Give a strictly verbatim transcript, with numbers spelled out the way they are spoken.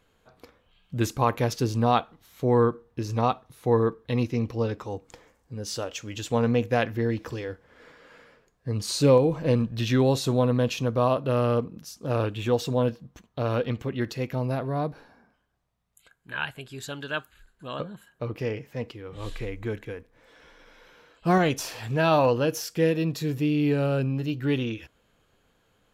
This podcast is not for is not for anything political and as such. We just want to make that very clear. And so, and did you also want to mention about, uh, uh, did you also want to uh, input your take on that, Rob? No, I think you summed it up well oh, enough. Okay, thank you. Okay, good, good. All right, now let's get into the uh, nitty-gritty.